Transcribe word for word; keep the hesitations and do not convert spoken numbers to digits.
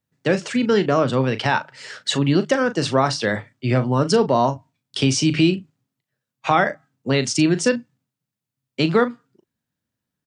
They're three million dollars over the cap. So when you look down at this roster, you have Lonzo Ball, K C P, Hart, Lance Stevenson, Ingram,